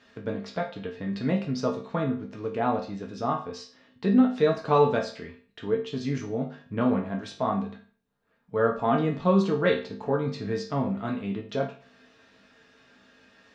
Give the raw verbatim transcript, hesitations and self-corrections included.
It had been expected of him to make himself acquainted with the legalities of his office, did not fail to call a vestry, to which, as usual, no one had responded. Whereupon he imposed a rate according to his own unaided judgment.